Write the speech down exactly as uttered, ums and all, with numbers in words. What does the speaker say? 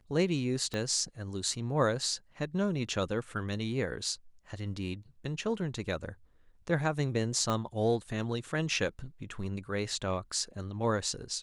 Lady Eustace and Lucy Morris had known each other for many years, had indeed been children together, there having been some old family friendship between the Greystocks and the Morrises.